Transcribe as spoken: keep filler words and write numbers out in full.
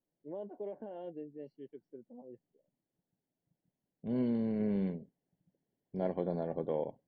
今のところは全然就職するつもりですよ。うーん。なるほど、なるほど。